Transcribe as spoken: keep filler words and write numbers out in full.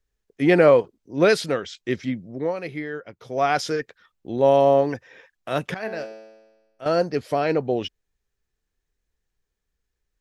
you know, listeners, if you want to hear a classic, long, uh, kind of undefinable